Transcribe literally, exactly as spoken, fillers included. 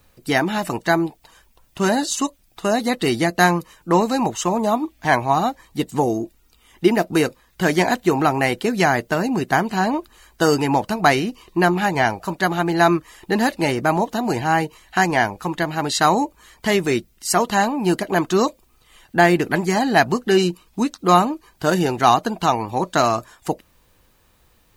giảm hai phần trăm thuế suất thuế giá trị gia tăng đối với một số nhóm hàng hóa, dịch vụ. Điểm đặc biệt, thời gian áp dụng lần này kéo dài tới mười tám tháng, từ ngày một tháng bảy năm hai nghìn không trăm hai mươi lăm đến hết ngày ba mươi mốt tháng mười hai năm hai nghìn không trăm hai mươi sáu, thay vì sáu tháng như các năm trước. Đây được đánh giá là bước đi quyết đoán, thể hiện rõ tinh thần hỗ trợ phục